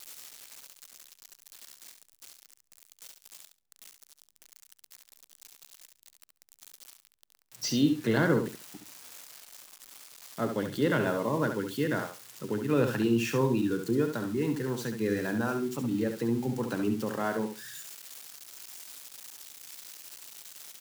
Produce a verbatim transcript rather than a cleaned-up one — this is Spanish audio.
Sí, claro, a cualquiera, la verdad, a cualquiera. A cualquiera lo dejaría en shock y lo tuyo también, creo, o sea, que de la nada un familiar tenga un comportamiento raro.